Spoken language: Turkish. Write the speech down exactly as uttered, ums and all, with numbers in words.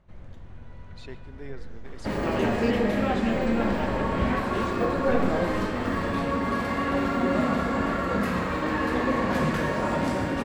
şeklinde yazılıyordu. Eski